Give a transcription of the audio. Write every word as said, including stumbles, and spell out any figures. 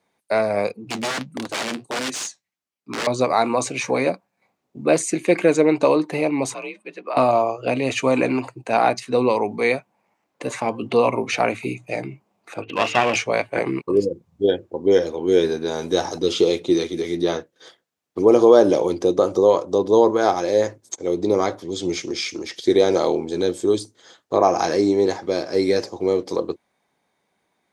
آآ جديد وتعليم كويس، منظّم عن مصر شوية، بس الفكرة زي ما أنت قُلت هي المصاريف بتبقى غالية شوية لإنّك أنت قاعد في دولة أوروبية، تدفع بالدولار ومش عارف إيه فاهم، فبتبقى صعبة شوية فاهم؟ طبيعي، طبيعي، طبيعي، طبيعي ده ده ده ح ده شيء أكيد، أكيد، أكيد يعني. باقول لك أهو بقى لو أنت د أنت دو تدوّر بقى على إيه، لو الدنيا معاك فلوس مش مش مش كتير يعني أو ميزانية بفلوس، دَوّر على على أي مِنَح بقى، أي جهات حكومية بتط بت